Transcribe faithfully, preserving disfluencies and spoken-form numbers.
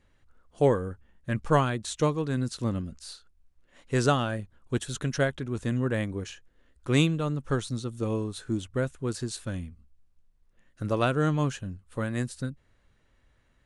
Horror and pride struggled in its lineaments. His eye, which was contracted with inward anguish, gleamed on the persons of those whose breath was his fame. And the latter emotion, for an instant,